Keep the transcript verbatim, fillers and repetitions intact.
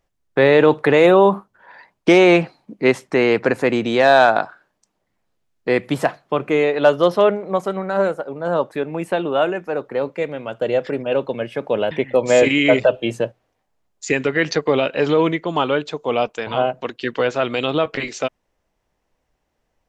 pero creo que este preferiría eh, pizza, porque las dos son, no son una, una opción muy saludable, pero creo que me mataría primero comer chocolate y comer Sí, tanta pizza. siento que el chocolate es lo único malo del chocolate, ¿no? Ajá. Porque pues al menos la pizza